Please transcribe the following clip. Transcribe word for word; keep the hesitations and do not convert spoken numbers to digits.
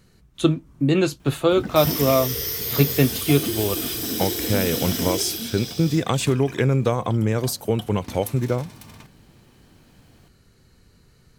zumindest bevölkert oder frequentiert wurde. Okay, und was finden die ArchäologInnen da am Meeresgrund? Wonach tauchen die da?